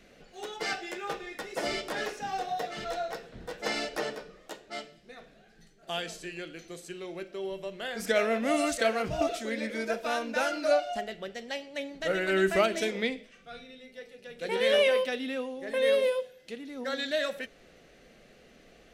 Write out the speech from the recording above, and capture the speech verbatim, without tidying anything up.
I see a little silhouette of a man. Scaramouche, Scaramouche, will you do the fandango? Very, very frightening me. Galileo, Galileo, Galileo, Galileo, Galileo.